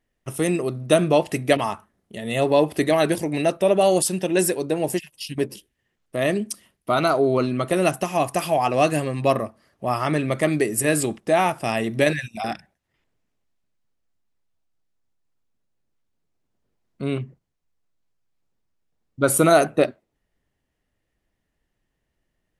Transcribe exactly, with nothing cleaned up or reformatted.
عارفين قدام بوابه الجامعه. يعني هو بوابه الجامعه اللي بيخرج منها الطلبه، هو سنتر لازق قدامه، مفيش عشرة متر. فاهم؟ فانا والمكان اللي هفتحه هفتحه على واجهه من بره، وهعمل مكان بازاز وبتاع فهيبان ال... مم. بس انا ت...